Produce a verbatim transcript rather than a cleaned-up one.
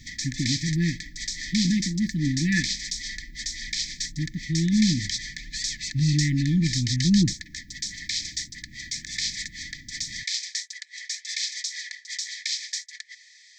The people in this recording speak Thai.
สังเกตนะครับว่าพ่อได้พูดเสมอว่านัทพงศ์ดูแลน้องดีๆนะลูก